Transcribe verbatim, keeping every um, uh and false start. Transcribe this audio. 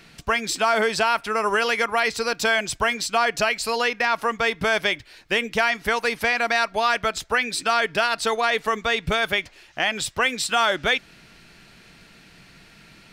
Spring Snow, who's after it, a really good race to the turn. Spring Snow takes the lead now from Be Perfect. Then came Filthy Phantom out wide, but Spring Snow darts away from Be Perfect. And Spring Snow beat...